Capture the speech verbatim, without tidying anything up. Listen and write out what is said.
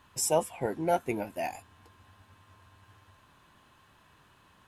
I myself heard nothing of that.